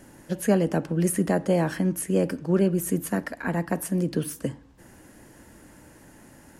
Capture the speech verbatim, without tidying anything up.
Komertzial eta publizitate agentziek gure bizitzak arakatzen dituzte.